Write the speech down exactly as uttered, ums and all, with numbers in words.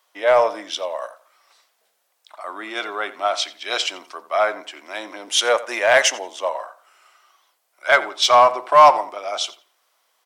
realities are. I reiterate my suggestion for Biden to name himself the actual czar. That would solve the problem, but I suppose